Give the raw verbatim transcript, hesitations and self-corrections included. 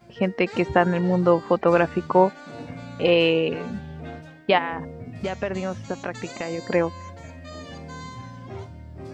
gente que está en el mundo fotográfico, eh, ya, ya perdimos esa práctica, yo creo.